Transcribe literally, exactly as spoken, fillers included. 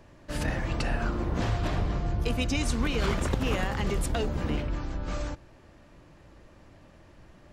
Fairy tale. If it is real, it's here and it's opening.